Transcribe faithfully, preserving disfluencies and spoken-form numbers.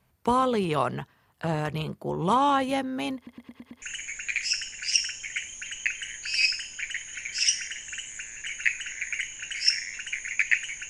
paljon ö, niin kuin laajemmin.